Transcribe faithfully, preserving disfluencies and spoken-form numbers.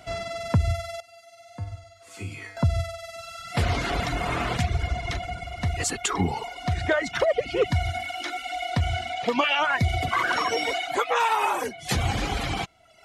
Fear is a tool. This guy's crazy! Come on! Come on!